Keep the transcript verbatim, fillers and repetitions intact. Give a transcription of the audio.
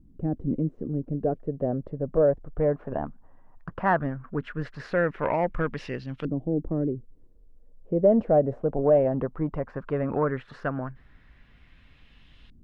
The captain instantly conducted them to the berth prepared for them, a cabin which was to serve for all purposes and for the whole party. He then tried to slip away under pretext of giving orders to someone.